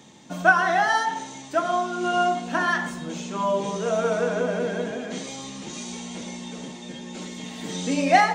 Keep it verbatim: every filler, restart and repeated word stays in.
Fire, don't look past my shoulder. The